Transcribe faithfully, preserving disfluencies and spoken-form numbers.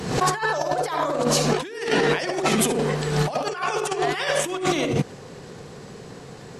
차가 오지 않고 알고 있죠. 어떤 아버지 좀 소리